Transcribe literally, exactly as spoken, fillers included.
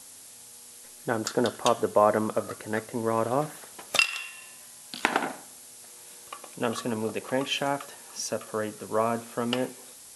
Now I'm just going to pop the bottom of the connecting rod off. Now I'm just going to move the crankshaft, separate the rod from it,